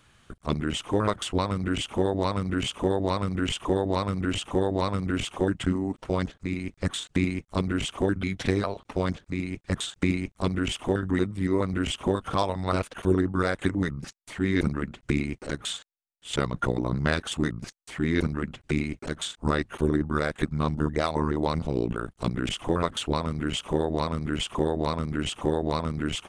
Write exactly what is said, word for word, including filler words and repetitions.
underscore x one underscore one underscore one underscore one underscore one underscore two point b xb underscore detail point b xb underscore grid view underscore column left curly bracket width three hundred b x semicolon max width three hundred b x right curly bracket number gallery one holder underscore x one underscore one underscore one underscore one underscore